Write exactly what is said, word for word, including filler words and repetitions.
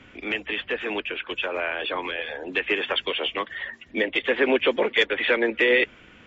me entristece mucho escuchar a Jaume decir estas cosas, ¿no? Me entristece mucho porque precisamente